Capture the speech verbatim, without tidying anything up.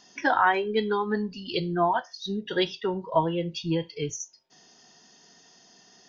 eingenommen, die in Nord-Süd-Richtung orientiert ist.